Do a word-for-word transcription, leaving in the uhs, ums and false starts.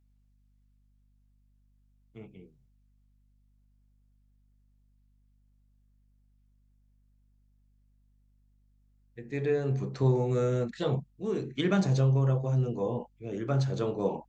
Mm-mm. 애들은 보통은 그냥 뭐 일반 자전거라고 하는 거, 그냥 일반 자전거